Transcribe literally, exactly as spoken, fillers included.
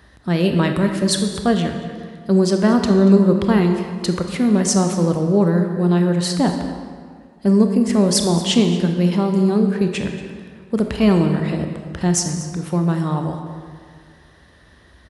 I ate my breakfast with pleasure, and was about to remove a plank to procure myself a little water when I heard a step, and looking through a small chink I beheld a young creature, with a pail on her head, passing before my hovel.